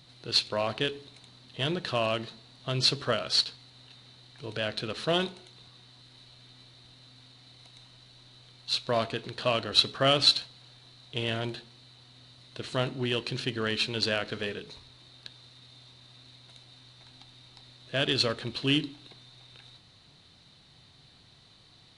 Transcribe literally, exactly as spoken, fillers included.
the sprocket and the cog unsuppressed. Go back to the front. Sprocket and cog are suppressed, and the front wheel configuration is activated. That is our complete